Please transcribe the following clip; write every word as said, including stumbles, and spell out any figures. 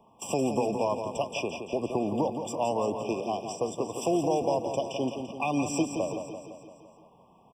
full roll bar protection, what we call R O P X. R O P X. So it's got the full roll bar protection and the seatbelt.